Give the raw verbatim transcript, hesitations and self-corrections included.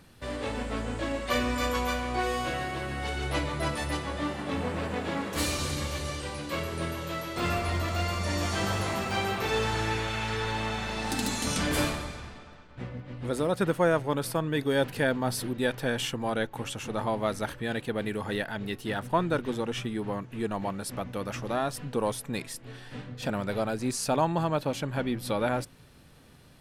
وزارت دفاع افغانستان میگوید که مسئولیت شمار کشته شده ها و زخمیانی که به نیروهای امنیتی افغان در گزارش یوناما نسبت داده شده است درست نیست. شنوندگان عزیز سلام، محمد هاشم حبیب زاده است.